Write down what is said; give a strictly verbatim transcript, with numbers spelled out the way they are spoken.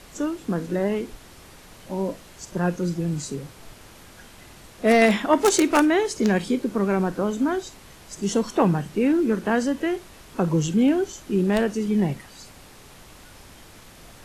Αυτό μας λέει ο Στράτος Διονυσίου. Ε, όπως είπαμε στην αρχή του προγραμματός μας, στις οκτώ Μαρτίου γιορτάζεται παγκοσμίως η ημέρα της γυναίκας.